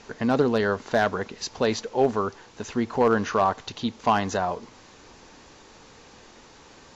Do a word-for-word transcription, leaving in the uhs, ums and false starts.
another layer of fabric is placed over the three quarter inch rock to keep fines out.